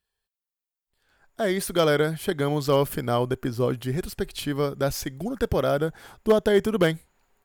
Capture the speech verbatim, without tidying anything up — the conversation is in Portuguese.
É isso, galera. Chegamos ao final do episódio de retrospectiva da segunda temporada do Até Aí Tudo Bem.